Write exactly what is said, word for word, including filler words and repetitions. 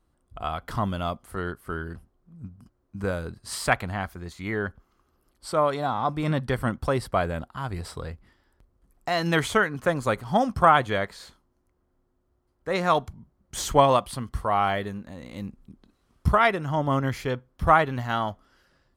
uh, coming up for, for the second half of this year. So, you know, I'll be in a different place by then, obviously. And there's certain things like home projects, they help swell up some pride and, and pride in home ownership, pride in how